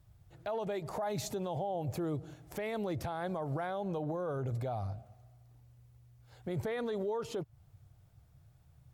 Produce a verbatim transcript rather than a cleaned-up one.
Elevate Christ in the home through family time around the Word of God. I mean, family worship